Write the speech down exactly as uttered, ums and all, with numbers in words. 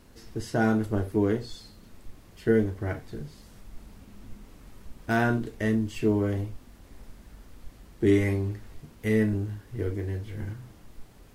the sound of my voice during the practice and enjoy being in Yoga Nidra.